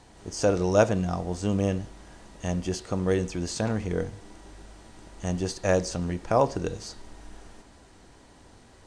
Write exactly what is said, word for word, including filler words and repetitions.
It's set at eleven now. We'll zoom in and just come right in through the center here and just add some repel to this.